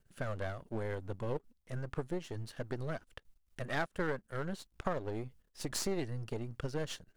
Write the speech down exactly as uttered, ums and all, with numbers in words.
found out where the boat and the provisions had been left, and after an earnest parley succeeded in getting possession.